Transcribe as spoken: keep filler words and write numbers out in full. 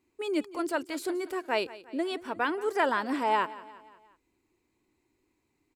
Minute कनसाल्टेसननि थाखाय नों एफाबां बुरजा लानो हाया।